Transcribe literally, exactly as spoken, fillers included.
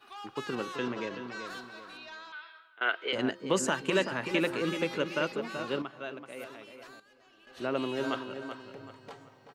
من كتر ما الفيلم جامد. آه، إن- بص هحكي لك هحكي لك ايه الفكره بتاعته من غير ما احرق لك اي حاجه. لا لا من غير ما احرق.